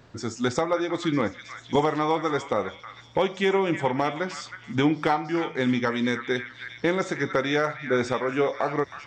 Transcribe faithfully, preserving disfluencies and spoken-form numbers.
Les habla Diego Sinue, gobernador del estado. Hoy quiero informarles de un cambio en mi gabinete en la Secretaría de Desarrollo Agropecuario.